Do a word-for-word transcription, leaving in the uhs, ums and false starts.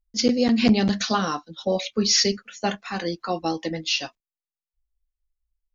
Tyf i anghenion y claf yn hollbwysig wrth ddarparu gofal demensio.